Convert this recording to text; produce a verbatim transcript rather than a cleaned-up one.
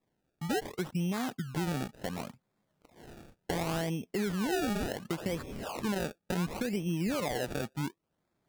this is not doing it for me. And it was really weird because, you know, I'm sure that you realize, like, you